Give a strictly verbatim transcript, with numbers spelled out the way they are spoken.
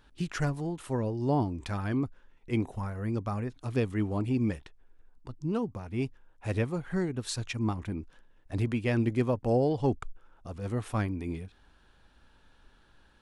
He traveled for a long time, inquiring about it of everyone he met, but nobody had ever heard of such a mountain, and he began to give up all hope of ever finding it.